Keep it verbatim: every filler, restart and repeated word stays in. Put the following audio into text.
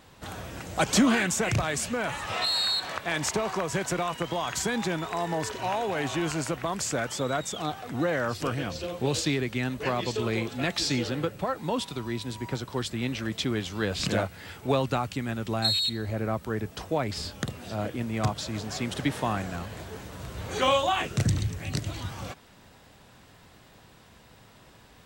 A two-hand set by Smith. And Stoklos hits it off the block. St. John almost always uses a bump set, so that's uh, rare for him. We'll see it again probably next season, but part most of the reason is because, of course, the injury to his wrist. Yeah. Uh, well documented last year, had it operated twice uh, in the offseason. Seems to be fine now. Go light!